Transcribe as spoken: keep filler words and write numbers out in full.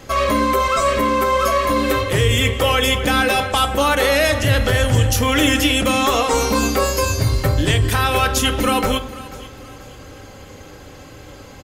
एई कली काल पापरे जेबे उछुली जीव लेखा अछि प्रभु